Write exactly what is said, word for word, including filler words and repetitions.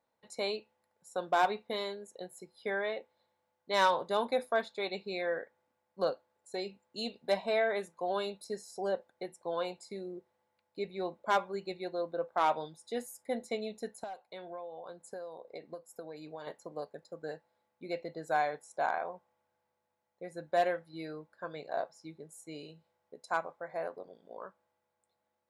take some bobby pins and secure it. Now, don't get frustrated here. Look, see, the hair is going to slip. It's going to give you, probably give you a little bit of problems. Just continue to tuck and roll until it looks the way you want it to look, until the you get the desired style. There's a better view coming up so you can see the top of her head a little more.